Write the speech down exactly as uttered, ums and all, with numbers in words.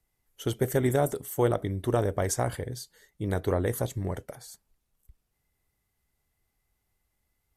Su especialidad fue la pintura de paisajes y naturalezas muertas.